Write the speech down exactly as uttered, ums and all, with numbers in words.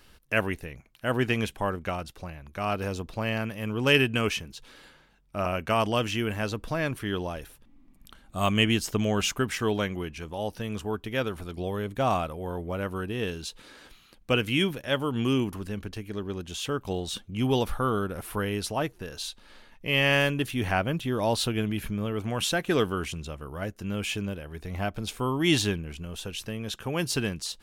everything. Everything is part of God's plan. God has a plan and related notions. Uh, God loves you and has a plan for your life. Uh, maybe it's the more scriptural language of all things work together for the glory of God, or whatever it is. But if you've ever moved within particular religious circles, you will have heard a phrase like this. And if you haven't, you're also going to be familiar with more secular versions of it, right? The notion that everything happens for a reason. There's no such thing as coincidence.